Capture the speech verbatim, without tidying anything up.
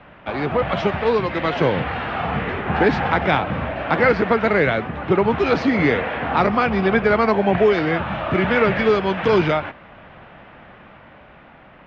Y después pasó todo lo que pasó. ¿Ves? Acá. Acá le hace falta Herrera. Pero Montoya sigue. Armani le mete la mano como puede. Primero el tiro de Montoya.